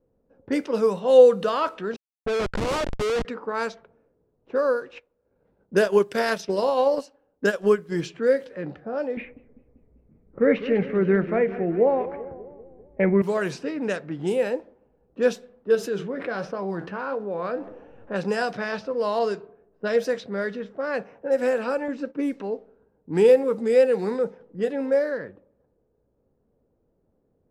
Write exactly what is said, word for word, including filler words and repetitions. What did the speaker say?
People who hold doctrines that are contrary to Christ's church, that would pass laws that would restrict and punish Christians for their faithful walk. And we've already seen that begin. Just, just this week I saw where Taiwan has now passed a law that same-sex marriage is fine. And they've had hundreds of people, men with men and women, getting married.